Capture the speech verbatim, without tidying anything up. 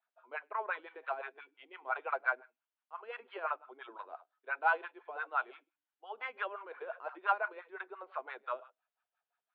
Metro റെയിലിന്റെ കാര്യത്തിൽ ഇനി മറികടക്കാൻ അമേരിക്കയാണ് മുന്നിലുള്ളത്. രണ്ടായിരത്തി പതിനാലിൽ മോദി ഗവൺമെന്റ് അധികാരം ഏറ്റെടുക്കുന്ന സമയത്ത്